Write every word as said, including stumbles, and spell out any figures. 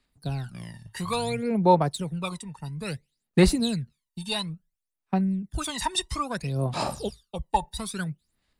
그러니까 네. 그거를 뭐 맞추려 공부하기 좀 그런데 내신은 이게 한, 한 포션이 삼십 퍼센트가 돼요. 업, 업법, 서술형